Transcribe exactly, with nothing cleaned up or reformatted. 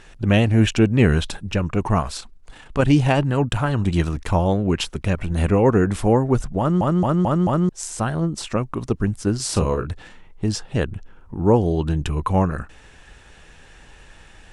The man who stood nearest jumped across, but he had no time to give the call which the captain had ordered, for with one, one, one, one, one silent stroke of the prince's sword, his head rolled into a corner.